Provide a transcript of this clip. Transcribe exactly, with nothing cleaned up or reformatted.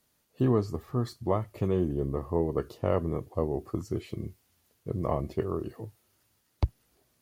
He was the first Black Canadian to hold a cabinet-level position in Ontario.